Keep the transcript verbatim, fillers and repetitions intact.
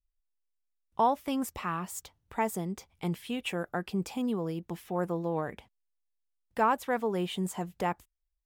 All things past, present, and future are continually before the Lord. God's revelations have depth,